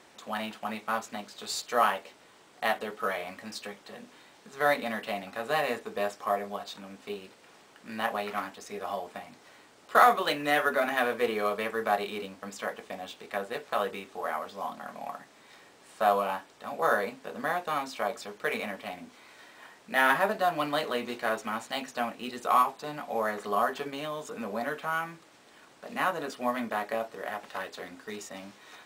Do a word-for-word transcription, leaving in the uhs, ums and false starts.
twenty, twenty-five snakes just strike at their prey and constrict it. It's very entertaining because that is the best part of watching them feed. And that way you don't have to see the whole thing. Probably never going to have a video of everybody eating from start to finish because it'll probably be four hours long or more. So uh, don't worry, but the marathon strikes are pretty entertaining. Now I haven't done one lately because my snakes don't eat as often or as large of meals in the wintertime. But now that it's warming back up, their appetites are increasing.